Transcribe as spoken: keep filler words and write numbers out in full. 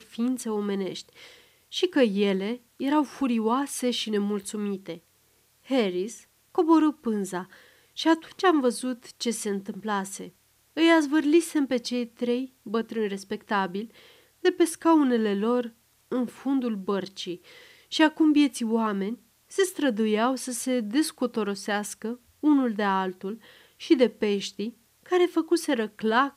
ființe omenești și că ele erau furioase și nemulțumite. Harris coborî pânza și atunci am văzut ce se întâmplase. Îi azvârlisem pe cei trei bătrâni respectabili de pe scaunele lor în fundul bărcii și acum bieții oameni se străduiau să se descotorosească unul de altul și de peștii care făcuseră clac